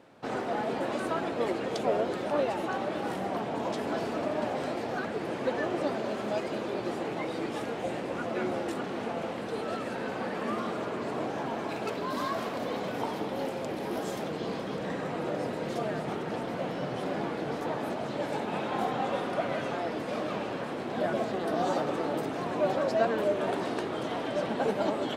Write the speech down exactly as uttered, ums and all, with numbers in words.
It's better.